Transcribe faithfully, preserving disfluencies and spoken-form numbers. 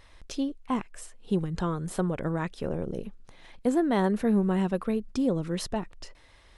T X, he went on somewhat oracularly, is a man for whom I have a great deal of respect.